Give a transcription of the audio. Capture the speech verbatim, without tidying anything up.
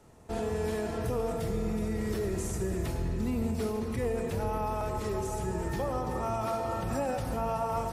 तो धीरे से नींदों के धागे से बहा है